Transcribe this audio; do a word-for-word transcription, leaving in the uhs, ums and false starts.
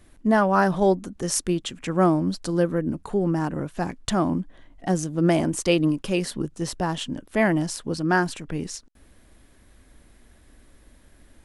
Now I hold that this speech of Jerome's, delivered in a cool matter-of-fact tone, as of a man stating a case with dispassionate fairness, was a masterpiece.